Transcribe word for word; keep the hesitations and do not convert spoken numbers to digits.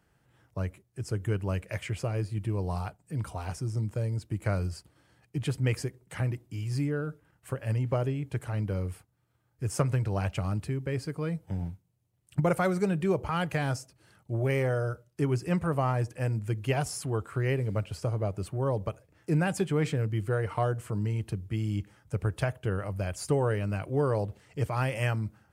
like it's a good like exercise you do a lot in classes and things, because it just makes it kind of easier for anybody to kind of, it's something to latch on to basically. Mm. But if I was going to do a podcast where it was improvised and the guests were creating a bunch of stuff about this world, but in that situation, it would be very hard for me to be the protector of that story and that world if I am